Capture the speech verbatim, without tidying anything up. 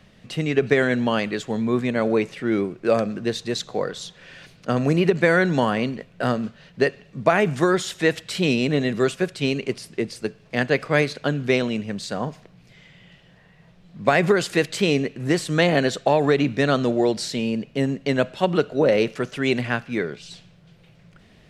Continue to bear in mind as we're moving our way through um, this discourse. Um, we need to bear in mind um, that by verse fifteen, and in verse fifteen, it's, it's the Antichrist unveiling himself. By verse fifteen, this man has already been on the world scene in, in a public way for three and a half years.